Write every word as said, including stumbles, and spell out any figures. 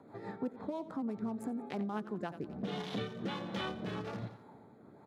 with Paul Conway Thompson and Michael Duffy.